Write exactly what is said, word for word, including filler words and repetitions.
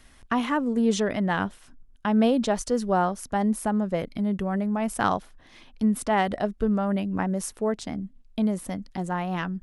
I have leisure enough. I may just as well spend some of it in adorning myself, instead of bemoaning my misfortune, innocent as I am.